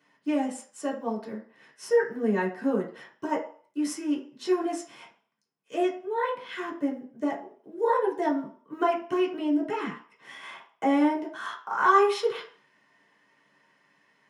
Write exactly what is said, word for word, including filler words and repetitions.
Yes, said Walter, certainly I could, but you see, Jonas, it might happen that one of them might bite me in the back, and I should